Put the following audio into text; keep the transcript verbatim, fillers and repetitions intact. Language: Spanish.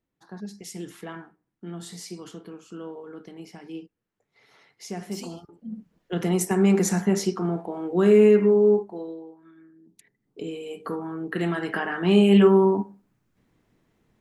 casas, que es el flan. No sé si vosotros lo, lo tenéis allí. Se hace sí. con... Lo tenéis también, que se hace así como con huevo, con, eh, con crema de caramelo.